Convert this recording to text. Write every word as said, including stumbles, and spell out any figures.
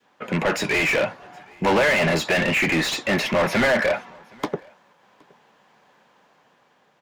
In parts of Asia, valerian has been introduced into North America.